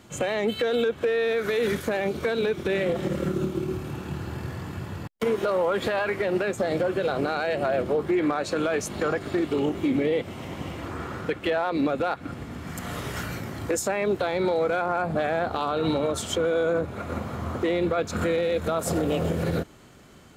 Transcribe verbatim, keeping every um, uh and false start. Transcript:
Cycle ते वे cycle ते लाहौर शहर के अंदर साइकिल चलाना आए है, वो भी माशाल्लाह इस कड़कती धूप में, तो क्या मज़ा। इस टाइम टाइम हो रहा है ऑलमोस्ट तीन बज के दस मिनट।